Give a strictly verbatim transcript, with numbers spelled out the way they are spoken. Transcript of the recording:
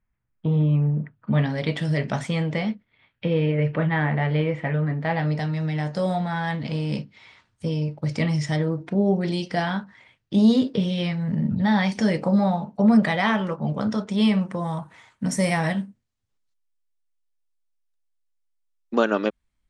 y, bueno, derechos del paciente. Eh, después, nada, la ley de salud mental a mí también me la toman, eh, eh, cuestiones de salud pública y eh, nada, esto de cómo, cómo encararlo, con cuánto tiempo, no sé, a ver. Bueno, me